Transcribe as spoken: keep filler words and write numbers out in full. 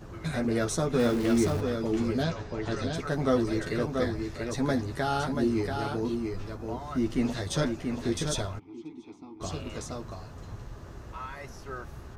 係咪又收到有議員嘅報言咧？係提出根據會議記錄嘅。請問而家議員有冇議員有冇意見提出？意見提出場嘅修改。